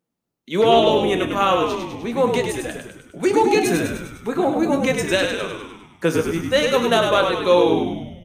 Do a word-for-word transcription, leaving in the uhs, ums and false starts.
You all owe me an apology. We gonna get to that. We gonna get to that. We gonna we gonna get to that though. Because if you think I'm not about to go